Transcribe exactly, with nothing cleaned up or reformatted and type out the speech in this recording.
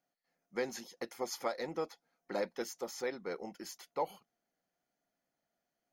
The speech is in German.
Wenn sich etwas verändert, bleibt es dasselbe und ist doch